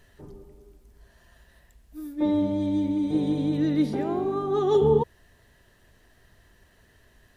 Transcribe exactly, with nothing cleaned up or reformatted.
Will ja